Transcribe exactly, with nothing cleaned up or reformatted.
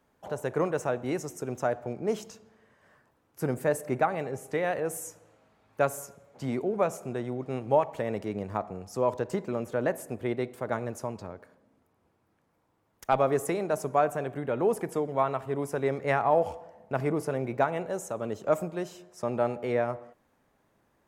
Dass der Grund, weshalb Jesus zu dem Zeitpunkt nicht zu dem Fest gegangen ist, der ist, dass die Obersten der Juden Mordpläne gegen ihn hatten. So auch der Titel unserer letzten Predigt vergangenen Sonntag. Aber wir sehen, dass sobald seine Brüder losgezogen waren nach Jerusalem, er auch nach Jerusalem gegangen ist, aber nicht öffentlich, sondern er